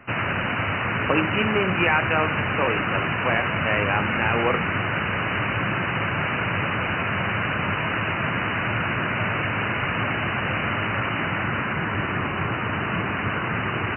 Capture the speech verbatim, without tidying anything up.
Oedd hi'n mynd i adael swydd yn chwech neu am nawr.